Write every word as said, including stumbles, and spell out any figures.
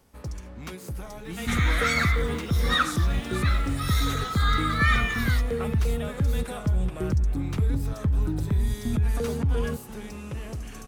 Мы стали